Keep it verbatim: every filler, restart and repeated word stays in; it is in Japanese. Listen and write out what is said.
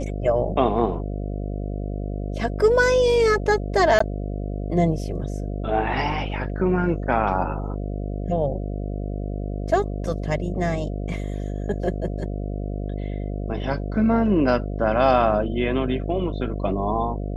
ですよ。うんうん。ひゃくまんえん当たったら何します？えー、ひゃくまんか。そう。ちょっと足りない。まあ、ひゃくまんだったら家のリフォームするかな。